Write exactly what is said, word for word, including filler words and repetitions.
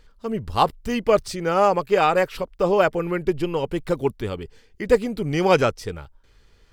আমি ভাবতেই পারছি না আমাকে আর এক সপ্তাহ অ্যাপয়েন্টমেন্টের জন্য অপেক্ষা করতে হবে। এটা কিন্তু নেওয়া যাচ্ছে না।